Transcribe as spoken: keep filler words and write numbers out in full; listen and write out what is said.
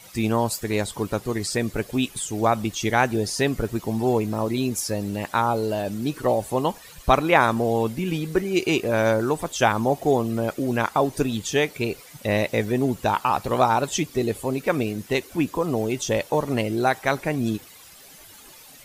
i nostri ascoltatori sempre qui su A B C Radio e sempre qui con voi, Maurinsen al microfono. Parliamo di libri e eh, lo facciamo con una autrice che eh, è venuta a trovarci telefonicamente. Qui con noi c'è Ornella Calcagni.